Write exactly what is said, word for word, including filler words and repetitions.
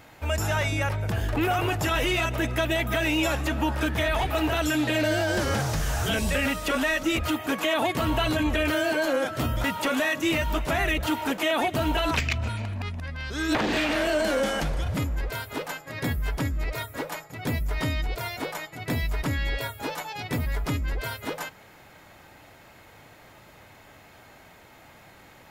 नम चाहियत कदे गलियां च बुक के हो बंदा लंडन लंडन चले जी चुक के हो बंदा लंडन चले जी दोपहरे चुक के हो बंदा लंडन।